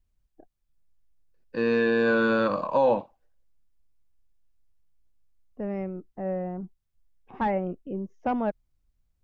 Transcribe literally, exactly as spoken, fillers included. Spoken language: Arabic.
اه آه. تمام. آه. ح- in summer